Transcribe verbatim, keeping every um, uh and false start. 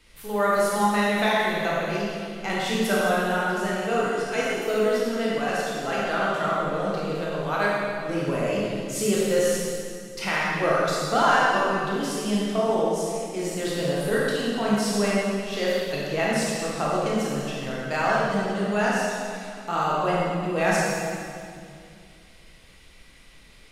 floor of a small manufacturing company and shoot someone not presenting voters. I think voters in the Midwest who like Donald Trump are willing to give him a lot of leeway, see if this tack works. But what we do see in polls is there's been a thirteen point swing shift against Republicans in the generic ballot in the Midwest. Uh, when you ask